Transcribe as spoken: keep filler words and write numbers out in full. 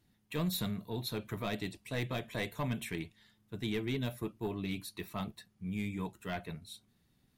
Johnson also provided play-by-play commentary for the Arena Football League's defunct New York Dragons.